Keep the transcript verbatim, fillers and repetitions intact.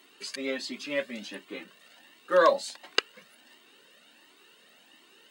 It's the A F C Championship game. Girls,